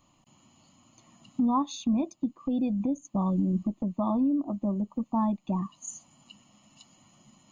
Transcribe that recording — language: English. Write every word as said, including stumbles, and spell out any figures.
Loschmidt equated this volume with the volume of the liquefied gas.